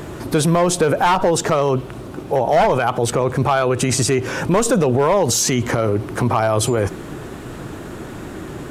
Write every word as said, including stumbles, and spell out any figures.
does most of Apple's code, or all of Apple's code, compile with G C C. Most of the world's C code compiles with